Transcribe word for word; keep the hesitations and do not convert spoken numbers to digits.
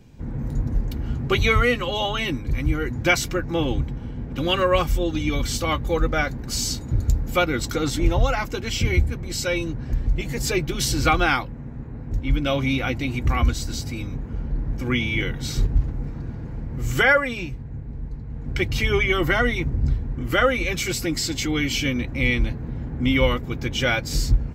But you're in all in, and you're in desperate mode. You don't want to ruffle your star quarterback's feathers, because you know what? After this year, he could be saying, he could say, deuces, I'm out. Even though he, I think he promised this team three years. Very peculiar, very, very interesting situation in New York with the Jets.